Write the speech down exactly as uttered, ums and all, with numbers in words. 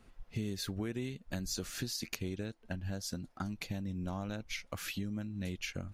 He is witty and sophisticated and has an uncanny knowledge of human nature.